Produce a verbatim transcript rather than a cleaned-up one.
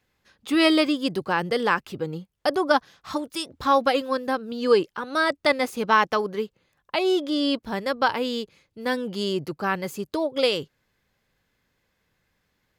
ꯖꯨꯋꯦꯜꯂꯔꯤꯒꯤ ꯗꯨꯀꯥꯟꯗ ꯂꯥꯛꯈꯤꯕꯅꯤ ꯑꯗꯨꯒ ꯍꯧꯖꯤꯛ ꯐꯥꯎꯕ ꯑꯩꯉꯣꯟꯗ ꯃꯤꯑꯣꯏ ꯑꯃꯠꯇꯅ ꯁꯦꯕꯥ ꯇꯧꯗ꯭ꯔꯤ꯫ ꯑꯩꯒꯤ ꯐꯅꯕ ꯑꯩ ꯅꯪꯒꯤ ꯗꯨꯀꯥꯟ ꯑꯁꯤ ꯇꯣꯛꯂꯦ꯫